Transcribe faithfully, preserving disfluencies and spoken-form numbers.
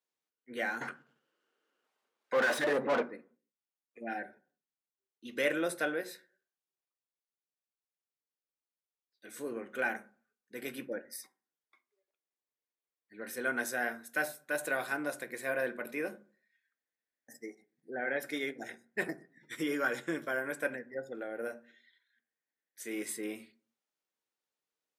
Ya, por hacer deporte. Claro. ¿Y verlos tal vez? El fútbol, claro. ¿De qué equipo eres? El Barcelona, o sea, ¿estás, estás trabajando hasta que sea hora del partido? Sí, la verdad es que yo igual. Yo igual, para no estar nervioso, la verdad. Sí, sí.